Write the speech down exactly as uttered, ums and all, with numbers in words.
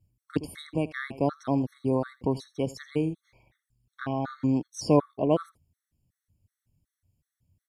feedback I got on your post yesterday. Um, so a lot